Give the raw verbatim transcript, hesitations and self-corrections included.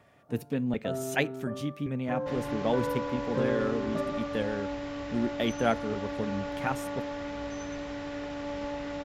that's been like a site for G P Minneapolis. We would always take people there. We used to eat there. We would eat there after recording casts